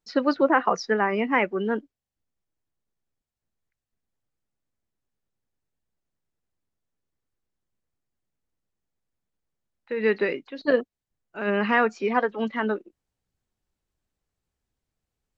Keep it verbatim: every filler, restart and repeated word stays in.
吃不出它好吃来，因为它也不嫩。对对对，就是，嗯、还有其他的中餐都